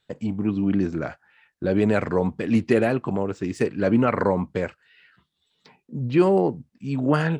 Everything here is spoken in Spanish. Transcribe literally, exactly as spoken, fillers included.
y Bruce Willis la, la viene a romper, literal, como ahora se dice, la vino a romper. Yo igual